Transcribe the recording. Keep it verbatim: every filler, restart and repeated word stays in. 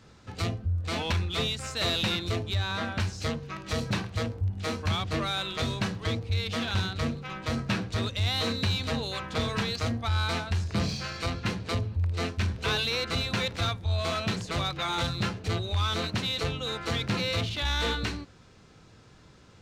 only selling gas, proper lubrication to any motorist pass. A lady with a Volkswagen wanted lubrication.